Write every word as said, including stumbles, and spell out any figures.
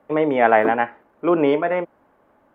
ไม่มีอะไรแล้วนะรุ่นนี้ไม่ได้